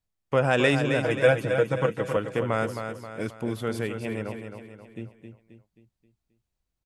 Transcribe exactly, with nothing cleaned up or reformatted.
Pues a él le dicen el rey de la champeta porque fue el que más expuso ese género. Sí.